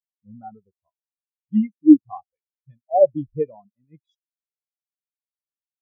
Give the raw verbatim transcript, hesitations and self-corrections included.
no matter the cost. These three topics can all be hit on in extreme